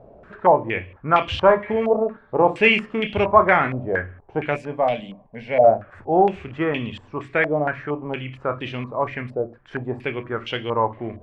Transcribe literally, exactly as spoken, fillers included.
Pszkowie na przekór rosyjskiej propagandzie przekazywali, że w ów dzień z szóstego na siódmy lipca tysiąc osiemset trzydziestego pierwszego roku